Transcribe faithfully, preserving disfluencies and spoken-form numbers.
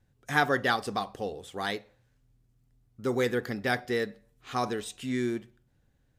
have our doubts about polls, right? The way they're conducted, how they're skewed.